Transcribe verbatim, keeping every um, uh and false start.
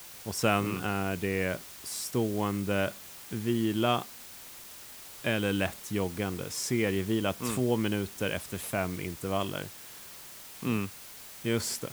Och sen mm. är det stående vila eller lätt joggande. Serievila mm. två minuter efter fem intervaller. Mm. Just det.